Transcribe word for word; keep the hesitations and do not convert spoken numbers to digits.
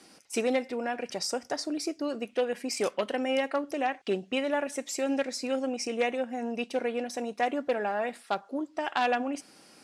Si bien el tribunal rechazó esta solicitud, dictó de oficio otra medida cautelar que impide la recepción de residuos domiciliarios en dicho relleno sanitario, pero a la vez faculta a la municipalidad